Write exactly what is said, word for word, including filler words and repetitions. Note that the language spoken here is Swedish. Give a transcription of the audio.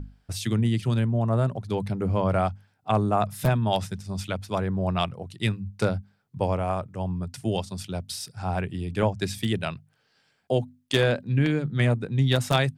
tjugonio kronor i månaden, och då kan du höra alla fem avsnitt som släpps varje månad och inte bara de två som släpps här i gratisfeeden. Och nu med nya sajten